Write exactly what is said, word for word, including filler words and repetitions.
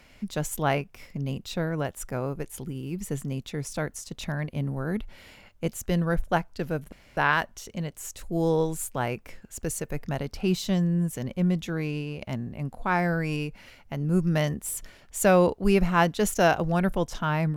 Just like nature lets go of its leaves as nature starts to turn inward, it's been reflective of that in its tools like specific meditations and imagery and inquiry and movements. So we have had just a, a wonderful time